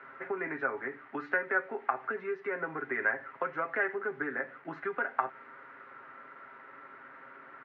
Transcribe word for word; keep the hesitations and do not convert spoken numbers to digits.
iPhone लेने जाओगे उस टाइम पे आपको आपका जीएसटीआई नंबर देना है और जो आपके आईफोन का बिल है उसके ऊपर आप